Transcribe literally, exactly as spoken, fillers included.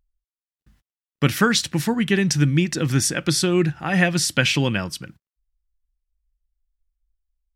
But first, before we get into the meat of this episode, I have a special announcement.